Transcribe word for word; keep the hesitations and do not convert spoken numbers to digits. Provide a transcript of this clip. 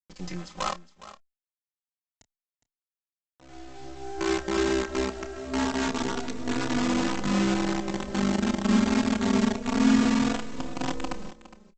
we can do as well.